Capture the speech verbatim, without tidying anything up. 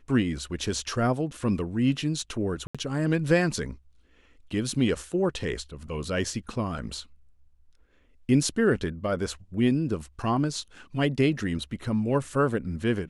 breeze which has traveled from the regions towards which I am advancing gives me a foretaste of those icy climes. Inspirited by this wind of promise, my daydreams become more fervent and vivid.